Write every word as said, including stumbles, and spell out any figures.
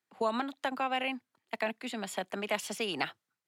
huomannut tämän kaverin ja käynyt kysymässä, että mitäs sä siinä